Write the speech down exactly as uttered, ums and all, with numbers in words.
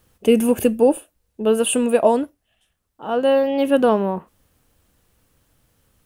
tych dwóch typów, bo zawsze mówię on, ale nie wiadomo.